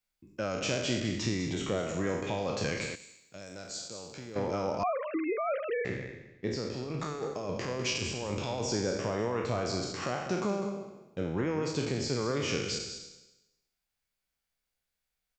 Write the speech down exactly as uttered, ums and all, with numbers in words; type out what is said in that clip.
uh, ChatGPT describes realpolitik, and that's spelled P O L I. It's a political approach to foreign policy that prioritizes practical and realistic considerations